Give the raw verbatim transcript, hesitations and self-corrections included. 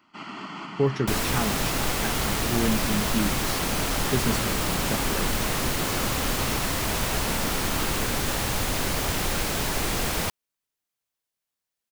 Porter was challenged by Captain Owen E. Hughes, businessman from Dublin.